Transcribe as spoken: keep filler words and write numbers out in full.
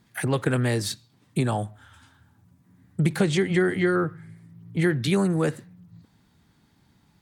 I look at them as, you know, because you're you're you're you're dealing with